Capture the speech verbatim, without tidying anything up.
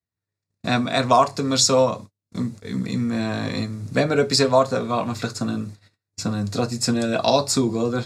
ähm, erwarten wir so, im, im, im, äh, im, wenn wir etwas erwarten, erwarten wir vielleicht so einen, so einen traditionellen Anzug, oder?